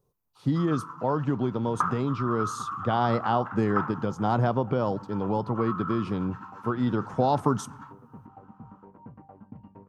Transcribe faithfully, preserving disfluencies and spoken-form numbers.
He is arguably the most dangerous guy out there that does not have a belt in the welterweight division for either Crawford's